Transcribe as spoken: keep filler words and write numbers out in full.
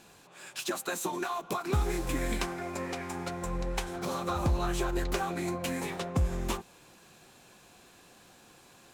Šťastné jsou naopak novinky, hlava holá, žádné pramínky.